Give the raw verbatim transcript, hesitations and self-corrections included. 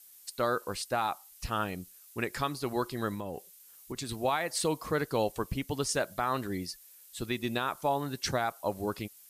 start or stop time when it comes to working remote, which is why it's so critical for people to set boundaries so they do not fall into the trap of working